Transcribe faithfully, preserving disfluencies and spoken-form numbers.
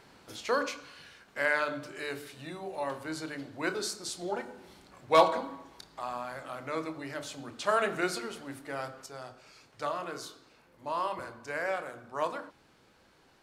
this church. And if you are visiting with us this morning, welcome. Uh, I know that we have some returning visitors. We've got uh, Donna's mom and dad and brother.